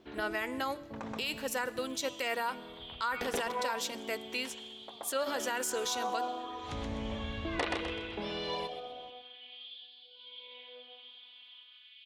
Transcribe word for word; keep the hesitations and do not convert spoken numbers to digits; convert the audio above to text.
णव्याण्णव एक हजार दोनशे तेरा आठ हजार चारशे तेत्तीस स हजार सशे बत्तीस